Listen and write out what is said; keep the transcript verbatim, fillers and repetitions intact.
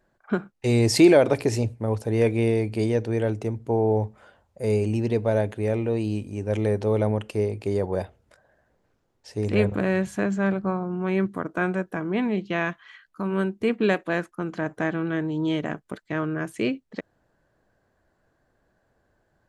Eh, sí, la verdad es que sí. Me gustaría que, que ella tuviera el tiempo eh, libre para criarlo y, y darle todo el amor que, que ella pueda. Sí, la Sí, verdad. pues es algo muy importante también y ya como un tip le puedes contratar una niñera porque aún así